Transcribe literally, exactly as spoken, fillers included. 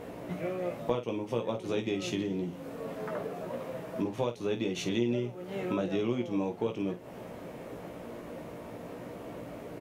Watu wamekufa watu zaidi ya ishirini. Wamekufa watu zaidi ya ishirini, majeruhi tumeokoa tume